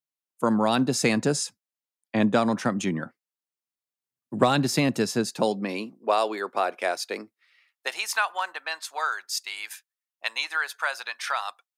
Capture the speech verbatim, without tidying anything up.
from Ron DeSantis and Donald Trump Junior Ron DeSantis has told me while we were podcasting that he's not one to mince words, Steve, and neither is President Trump,